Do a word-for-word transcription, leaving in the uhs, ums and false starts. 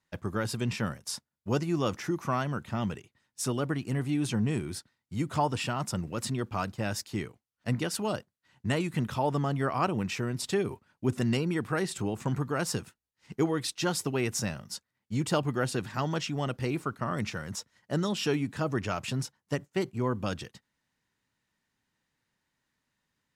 At Progressive Insurance, whether you love true crime or comedy, celebrity interviews or news, you call the shots on what's in your podcast queue. And guess what? Now you can call them on your auto insurance too with the Name Your Price tool from Progressive. It works just the way it sounds. You tell Progressive how much you want to pay for car insurance, and they'll show you coverage options that fit your budget.